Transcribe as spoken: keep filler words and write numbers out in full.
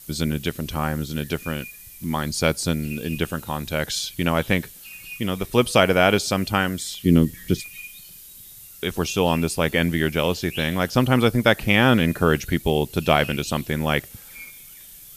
in at different times and at different mindsets and in different contexts. You know, I think, you know, the flip side of that is sometimes, you know, just if we're still on this like envy or jealousy thing, like sometimes I think that can encourage people to dive into something like,